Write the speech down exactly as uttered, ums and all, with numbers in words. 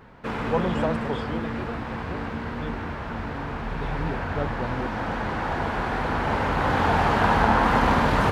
برضه مش عايز تخش دي حقيقة بجد يعني.